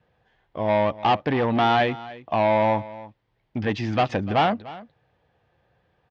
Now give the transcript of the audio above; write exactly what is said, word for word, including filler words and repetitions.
apríl, máj dvetisícdvadsaťdva.